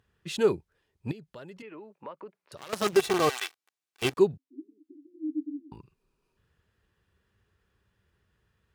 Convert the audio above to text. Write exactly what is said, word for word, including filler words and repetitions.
విష్ణు, నీ పనితీరు మాకు చాలా సంతోషంగా ఉంది. నీకు